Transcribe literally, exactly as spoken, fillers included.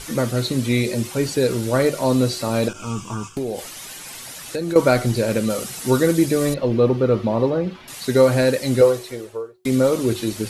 by pressing G and place it right on the side of our pool. Then go back into edit mode. We're going to be doing a little bit of modeling, so go ahead and go into vertex mode, which is this